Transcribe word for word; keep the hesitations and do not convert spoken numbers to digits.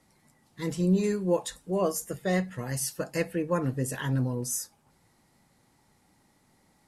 And he knew what was the fair price for every one of his animals.